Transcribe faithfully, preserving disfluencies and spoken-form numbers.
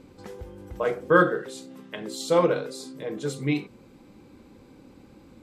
like burgers and sodas and just meat.